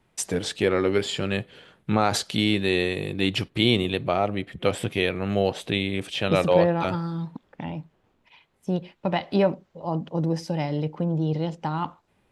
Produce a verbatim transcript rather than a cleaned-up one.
Monsters, che era la versione maschi de- dei giochini, le Barbie, piuttosto che erano mostri, facevano la Questi poi erano... lotta. Ah, ok. Sì, vabbè, io ho, ho due sorelle, quindi in realtà